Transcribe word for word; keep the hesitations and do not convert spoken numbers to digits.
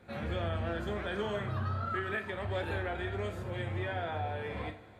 Es un, es un privilegio, ¿no? Poder celebrar títulos hoy en día y